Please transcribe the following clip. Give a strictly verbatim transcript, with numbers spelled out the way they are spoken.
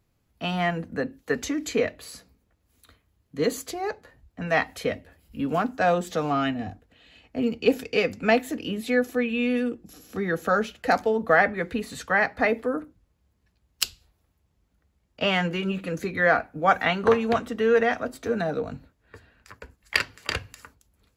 And the, the two tips, this tip and that tip, you want those to line up. And if it makes it easier for you, for your first couple, grab your piece of scrap paper. And then you can figure out what angle you want to do it at. Let's do another one.